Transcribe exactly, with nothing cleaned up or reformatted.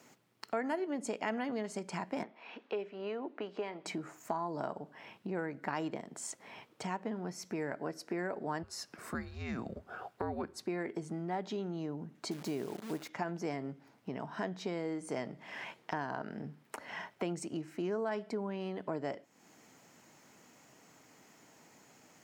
or not even say, I'm not even going to say tap in. If you begin to follow your guidance, tap in with Spirit, what Spirit wants for you, or what Spirit is nudging you to do, which comes in, you know, hunches and um, things that you feel like doing, or that